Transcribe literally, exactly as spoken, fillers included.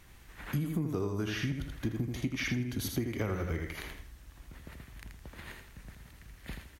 even though the sheep didn't teach me to speak Arabic.